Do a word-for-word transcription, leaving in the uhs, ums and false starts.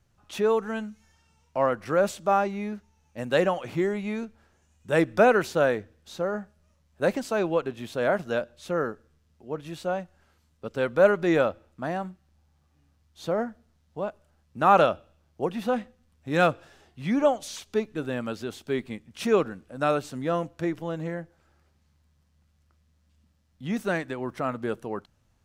children are addressed by you and they don't hear you, they better say, sir. They can say, what did you say after that? Sir, what did you say? But there better be a, ma'am, sir, what? Not a, what did you say? You know, you don't speak to them as if speaking. Children, and now there's some young people in here. You think that we're trying to be authoritative.